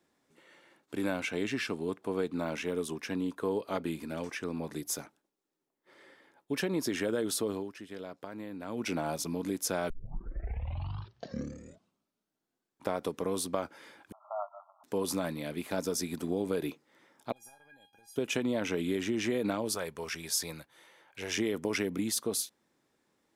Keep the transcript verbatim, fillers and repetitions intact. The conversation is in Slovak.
Prináša Ježišovu odpoveď na žiadosť učeníkov, aby ich naučil modliť sa. Učeníci žiadajú svojho učiteľa: Pane, nauč nás modliť sa. Táto prosba vychádza z poznania, vychádza z ich dôvery, ale zároveň aj presvedčenia, že Ježiš je naozaj Boží syn, že žije v Božej blízkosti